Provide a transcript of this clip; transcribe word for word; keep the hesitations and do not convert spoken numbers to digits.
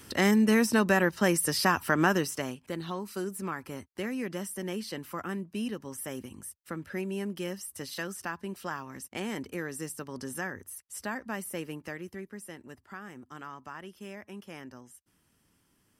And there's no better place to shop for Mother's Day than Whole Foods Market. They're your destination for unbeatable savings. From premium gifts to show-stopping flowers and irresistible desserts. Start by saving thirty-three percent with Prime on all body care and candles.